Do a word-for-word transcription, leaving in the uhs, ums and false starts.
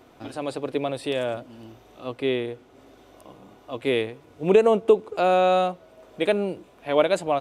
sama seperti manusia. Hmm. Oke, oke. Kemudian untuk uh, ini kan hewan kan sama